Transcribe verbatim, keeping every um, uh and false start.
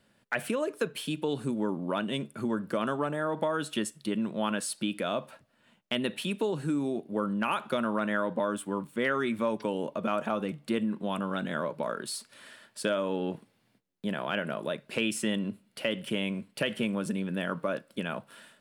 I feel like the people who were running, who were gonna run aero bars just didn't want to speak up. And the people who were not gonna run aero bars were very vocal about how they didn't want to run aero bars. So, you know, I don't know, like Payson, Ted King. Ted King wasn't even there, but, you know,